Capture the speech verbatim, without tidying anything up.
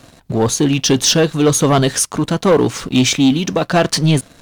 Głosy liczy trzech wylosowanych skrutatorów. Jeśli liczba kart nie